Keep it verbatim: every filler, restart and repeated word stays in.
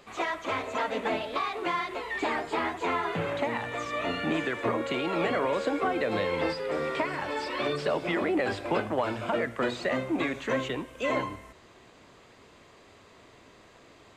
Chow, cats, how they play and run. Chow, chow, chow. Cats need their protein, minerals, and vitamins. Cats. So Purina's put one hundred percent nutrition in.